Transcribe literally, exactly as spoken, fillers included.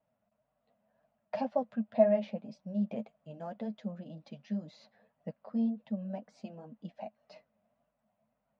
Careful preparation is needed in order to reintroduce the queen to maximum effect.